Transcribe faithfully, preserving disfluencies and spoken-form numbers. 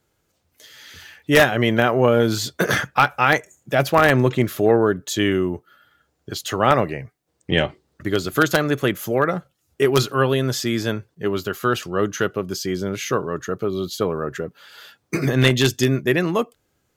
Yeah, I mean, that was I, I that's why I'm looking forward to this Toronto game. Yeah. Because the first time they played Florida, it was early in the season. It was their first road trip of the season. It was a short road trip. It was still a road trip. And they just didn't they didn't look